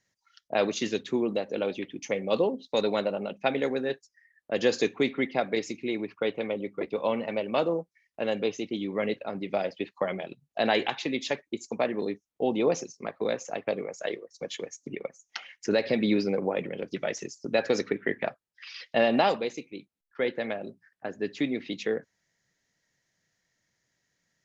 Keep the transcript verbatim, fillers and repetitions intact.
uh, which is a tool that allows you to train models. For the one that are not familiar with it, uh, just a quick recap, basically with CreateML, you create your own M L model, and then basically you run it on device with CoreML. And I actually checked it's compatible with all the O Ss, macOS, iPadOS, iOS, watchOS, tvOS. So that can be used on a wide range of devices. So that was a quick recap. And then now basically CreateML has the two new features.